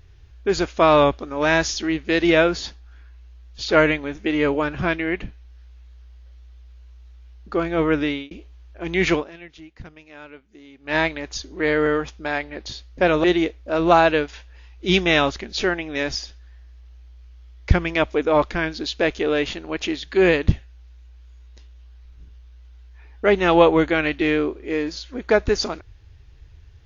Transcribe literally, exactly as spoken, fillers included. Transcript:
There's a follow-up on the last three videos, starting with video one hundred, going over the unusual energy coming out of the magnets, rare earth magnets. I've had a, video, a lot of emails concerning this, coming up with all kinds of speculation, which is good. Right now what we're going to do is, we've got this on